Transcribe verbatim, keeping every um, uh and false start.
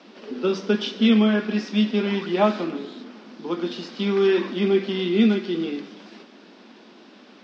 Досточтимые пресвитеры и диаконы, благочестивые иноки и инокини,